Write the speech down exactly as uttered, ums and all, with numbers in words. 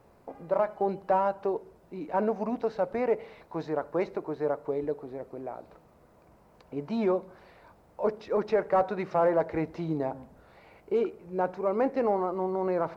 raccontato, hanno voluto sapere cos'era questo, cos'era quello, cos'era quell'altro. Ed io ho, ho cercato di fare la cretina e naturalmente non, non, non era